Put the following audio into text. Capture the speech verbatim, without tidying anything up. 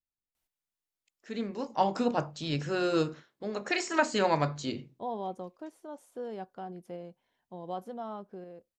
그린북? 어, 그거 봤지. 그, 뭔가 크리스마스 영화 맞지? 어, 맞아. 크리스마스 약간 이제, 어, 마지막 그